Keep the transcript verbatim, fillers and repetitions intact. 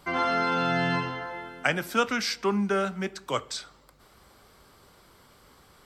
Eine Viertelstunde mit Gott.